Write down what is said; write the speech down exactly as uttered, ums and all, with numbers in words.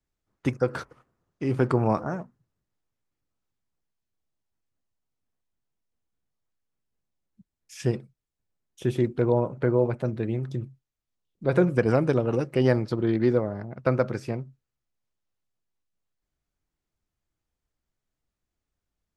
TikTok. Y fue como, ah, sí, sí, sí, pegó, pegó bastante bien. que- Bastante interesante, la verdad, que hayan sobrevivido a, a tanta presión.